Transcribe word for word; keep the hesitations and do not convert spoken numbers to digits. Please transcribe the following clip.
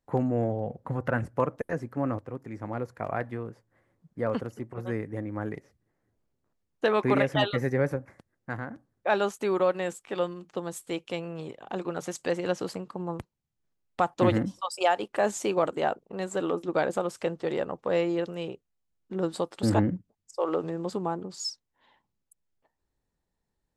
como, como transporte, así como nosotros utilizamos a los caballos y a otros tipos de, de animales. Se me ¿Tú ocurre dirías que a como que se los, lleva eso? Ajá. a los tiburones que los domestiquen y algunas especies las usen como patrullas Ujú. sociáricas y guardianes de los lugares a los que en teoría no puede ir ni los otros animales Ujú. o los mismos humanos.